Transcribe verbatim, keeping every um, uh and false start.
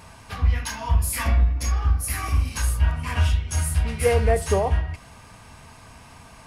D J Let's Go